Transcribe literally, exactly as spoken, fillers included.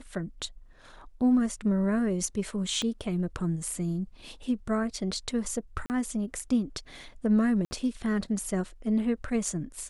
different. Almost morose before she came upon the scene, he brightened to a surprising extent the moment he found himself in her presence.